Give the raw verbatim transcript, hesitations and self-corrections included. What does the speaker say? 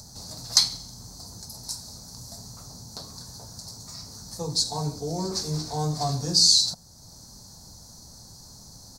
Folks, on ore, in, on, on this